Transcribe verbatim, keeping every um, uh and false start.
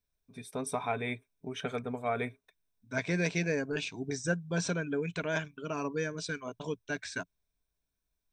تستنصح عليك ويشغل دماغه عليك. ده كده كده يا باشا، وبالذات مثلا لو انت رايح من غير عربيه مثلا وهتاخد تاكسي